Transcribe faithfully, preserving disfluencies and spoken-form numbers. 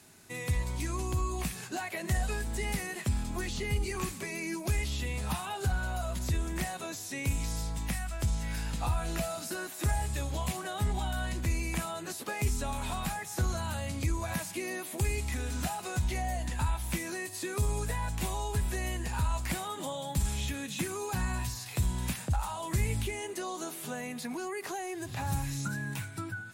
You like I never did, wishing you'd be, wishing our love to never cease. Our love's a thread that won't unwind, beyond the space our hearts align. You ask if we could love again, I feel it too, that pull within. I'll come home, should you ask. I'll rekindle the flames and we'll reclaim the past.